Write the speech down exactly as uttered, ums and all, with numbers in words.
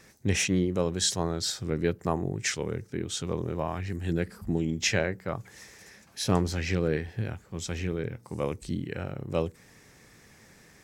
dnešní velvyslanec ve Vietnamu, člověk, který se velmi vážím, Hynek Kmoníček, a jsme nám zažili jako, zažili jako velký, velký